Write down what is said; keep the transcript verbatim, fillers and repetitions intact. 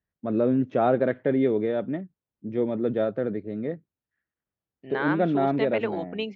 मतलब इन चार कैरेक्टर ये हो गए अपने, जो मतलब ज्यादातर दिखेंगे, तो इनका नाम नाम सोचते हैं क्या पहले रखना है? ओपनिंग